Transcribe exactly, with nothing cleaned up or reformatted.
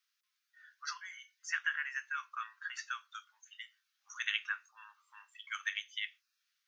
Aujourd'hui, certains réalisateurs comme Christophe Dauton-Philippe ou Frédéric Lafont font figure d'héritiers.